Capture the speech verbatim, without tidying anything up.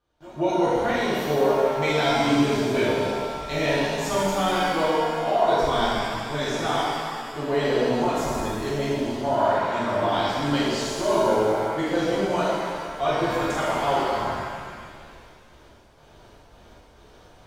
What we're praying for may not be His will. And sometimes, well, all the time, when it's not the way that we want something, it may be hard in our lives. We may struggle because we want a different type of outcome.